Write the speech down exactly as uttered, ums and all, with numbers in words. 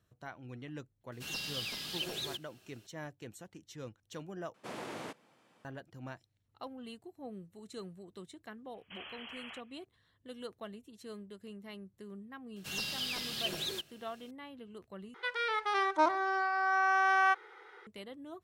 tạo nguồn nhân lực, quản lý thị trường, phục vụ hoạt động kiểm tra, kiểm soát thị trường, chống buôn lậu, gian lận thương mại. Ông Lý Quốc Hùng, vụ trưởng vụ tổ chức cán bộ, Bộ Công Thương cho biết, lực lượng quản lý thị trường được hình thành từ năm một nghìn chín trăm năm mươi bảy, từ đó đến nay lực lượng quản lý kinh tế đất nước